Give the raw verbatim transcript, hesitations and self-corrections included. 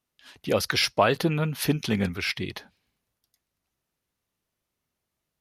Die aus gespaltenen Findlingen besteht.